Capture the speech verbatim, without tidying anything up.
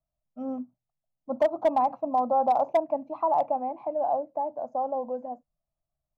امم متفقة معاك في الموضوع ده. اصلا كان في حلقة كمان حلوة قوي بتاعت أصالة وجوزها.